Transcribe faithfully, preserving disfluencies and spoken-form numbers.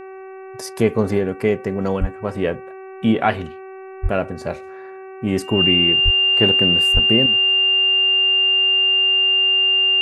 Es que considero que tengo una buena capacidad y ágil para pensar y descubrir qué es lo que nos están pidiendo.